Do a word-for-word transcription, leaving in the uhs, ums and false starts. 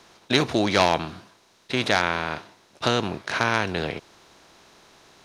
ลิเวอร์พูลยอมที่จะเพิ่มค่าเหนื่อย